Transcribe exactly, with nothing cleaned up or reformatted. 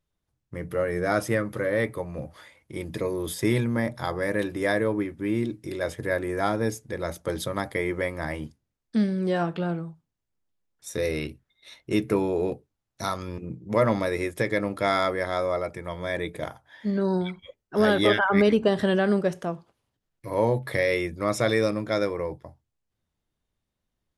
Mi prioridad siempre es como introducirme a ver el diario vivir y las realidades de las personas que viven ahí. Mm, ya, claro. Sí. Y tú, am, bueno, me dijiste que nunca has viajado a Latinoamérica. No. Bueno, Allá, a América en general nunca he estado. ok, no has salido nunca de Europa.